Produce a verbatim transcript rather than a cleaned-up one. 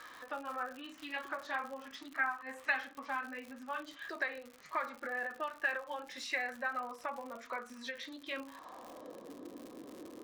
To na Margińskiej na przykład trzeba było rzecznika straży pożarnej wydzwonić. Tutaj wchodzi reporter, łączy się z daną osobą, na przykład z rzecznikiem.